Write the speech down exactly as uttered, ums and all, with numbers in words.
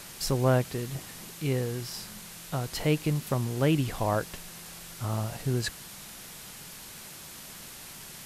selected is uh, taken from Ladyheart, uh, who is